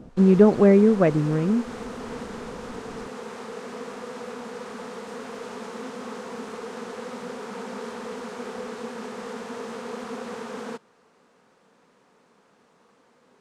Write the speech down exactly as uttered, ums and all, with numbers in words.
And you don't wear your wedding ring.